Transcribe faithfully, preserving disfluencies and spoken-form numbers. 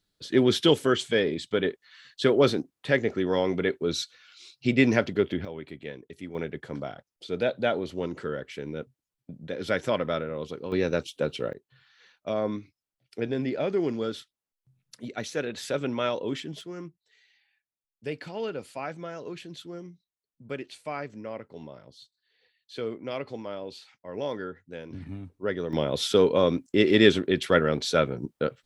it was still first phase, but it, so it wasn't technically wrong, but it was, he didn't have to go through Hell Week again if he wanted to come back. So that, that was one correction that, that as I thought about it, I was like, oh yeah, that's, that's right. Um, and then the other one was, I said a seven mile ocean swim. They call it a five mile ocean swim, but it's five nautical miles. So nautical miles are longer than mm-hmm. regular miles. So um, it, it is, it's right around seven, uh,